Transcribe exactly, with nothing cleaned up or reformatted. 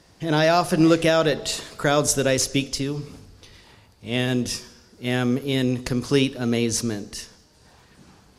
And I often look out at crowds that I speak to and am in complete amazement